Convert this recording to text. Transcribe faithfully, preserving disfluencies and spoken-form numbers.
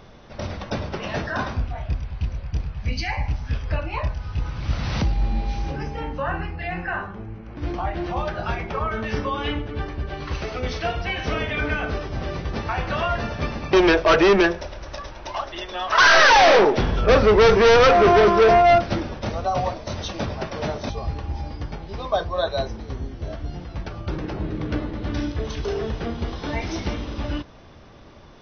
Vijay, come here. Who's that boy with Priyanka? I thought I told this boy to stop this right now. I thought. Odime, Odime. Odime. Oh! What's the good here? What's the good here? Another one is cheap, my brother's son. You know my brother that's been in India.